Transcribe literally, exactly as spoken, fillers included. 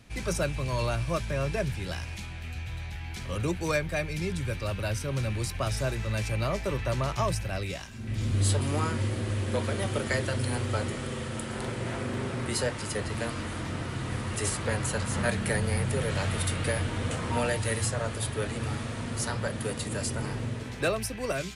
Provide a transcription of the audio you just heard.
dipesan pengelola hotel dan villa. Produk U M K M ini juga telah berhasil menembus pasar internasional, terutama Australia. Semua pokoknya berkaitan dengan batik bisa dijadikan dispenser. Harganya itu relatif juga, mulai dari seratus dua puluh lima sampai dua juta setengah. Dalam sebulan,